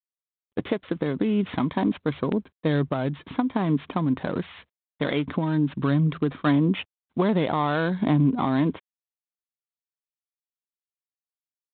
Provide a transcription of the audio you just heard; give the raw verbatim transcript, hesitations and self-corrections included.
The tips of their leaves sometimes bristled, their buds sometimes tomentose, their acorns brimmed with fringe, where they are and aren't.